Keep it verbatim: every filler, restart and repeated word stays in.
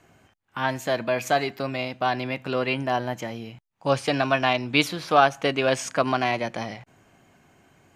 Answer, वर्षा ऋतु में पानी में क्लोरीन डालना चाहिए। क्वेश्चन नंबर नाइन, विश्व स्वास्थ्य दिवस कब मनाया जाता है?